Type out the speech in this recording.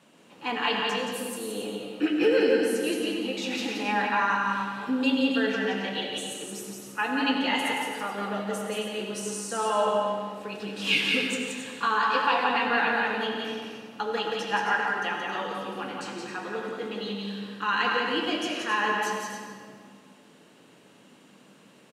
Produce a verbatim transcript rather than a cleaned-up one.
And I did see, excuse me, pictures in there, a uh, mini version of the Ace. It was, I'm going to guess it's probably about this big. It was so freaking cute. Uh, if I remember, I'm going to link a link to that article down below if you wanted to have a look at the mini. Uh, I believe it had